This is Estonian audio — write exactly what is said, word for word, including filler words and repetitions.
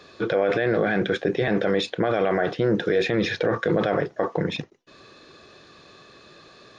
puudutavad lennuühenduste tihendamist, madalamaid hindu ja senisest rohkem odavaid pakkumisi.